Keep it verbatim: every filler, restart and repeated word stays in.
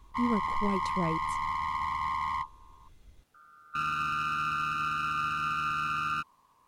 You are quite right.